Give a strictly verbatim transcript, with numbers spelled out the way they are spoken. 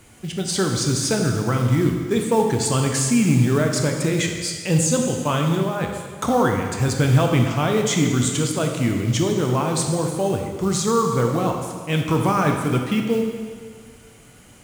Management services centered around you. They focus on exceeding your expectations and simplifying your life. Corient has been helping high achievers just like you enjoy their lives more fully, preserve their wealth, and provide for the people